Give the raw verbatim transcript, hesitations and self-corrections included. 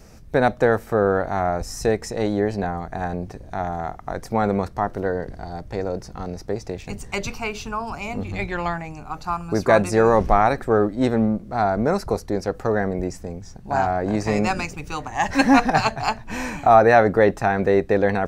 Been up there for uh, six, eight years now, and uh, it's one of the most popular uh, payloads on the space station. It's educational, and mm-hmm. you're learning autonomous. We've got zero robotics, where even uh, middle school students are programming these things. Wow, uh, okay, using that makes me feel bad. uh, they have a great time. They, they learn how to